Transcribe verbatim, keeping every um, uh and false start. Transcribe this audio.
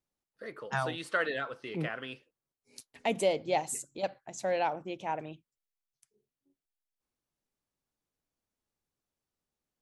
Very cool. Ow. So you started out with the academy? I did, yes. Yeah. Yep. I started out with the academy.